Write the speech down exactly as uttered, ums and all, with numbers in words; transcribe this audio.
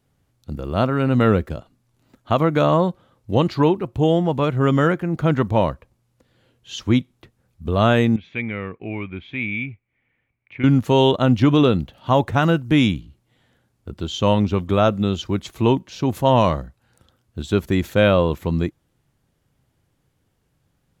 and the latter in America. Havergal once wrote a poem about her American counterpart. Sweet, blind singer o'er the sea, tuneful and jubilant, how can it be that the songs of gladness which float so far, as if they fell from the